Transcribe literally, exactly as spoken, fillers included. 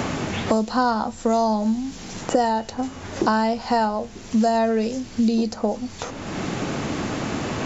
apart from that I have very little